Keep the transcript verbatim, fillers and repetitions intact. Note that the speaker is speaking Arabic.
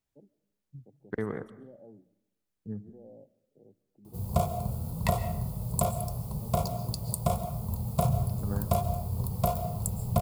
كانت ايوه. كبيرة قوي، مم. كبيرة، آه، كبيرة بطريقة يعني ما كانش مثلا بسيطة، كانت تمام. كبيرة وكبيرة جدا.